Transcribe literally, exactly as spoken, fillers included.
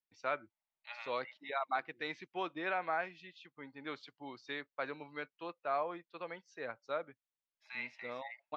sabe. Uhum, Só que a máquina tem esse poder a mais de, tipo, entendeu? Tipo, você fazer um movimento total e totalmente certo, sabe. sim, sim, Então, sim.